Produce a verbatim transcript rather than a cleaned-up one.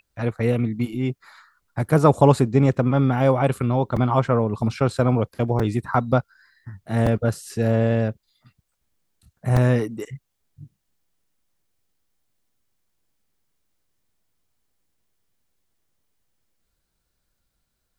عارف هيعمل بيه ايه، هكذا وخلاص الدنيا تمام معاه، وعارف ان هو كمان عشرة ولا خمستاشر سنة مرتبه هيزيد حبة. آه بس آه آه د-